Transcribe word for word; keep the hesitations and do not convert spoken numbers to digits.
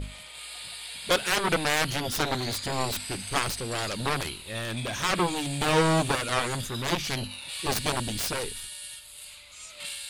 But I would imagine some of these tools could cost a lot of money. And how do we know that our information is going to be safe?